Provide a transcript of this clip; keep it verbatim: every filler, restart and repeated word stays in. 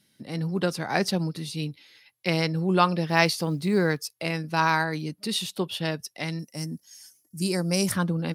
En hoe dat eruit zou moeten zien. En hoe lang de reis dan duurt. En waar je tussenstops hebt. En, en wie er mee gaan doen en